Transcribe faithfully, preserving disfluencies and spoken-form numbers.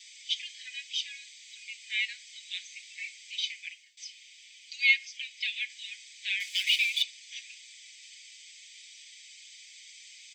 যাওয়ার পর তার পাশে এসে বসল।